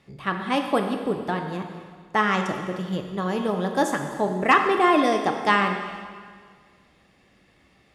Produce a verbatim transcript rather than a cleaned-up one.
ทำให้คนญี่ปุ่นตอนนี้ตายจากอุบัติเหตุน้อยลงแล้วก็สังคมรับไม่ได้เลยกับการ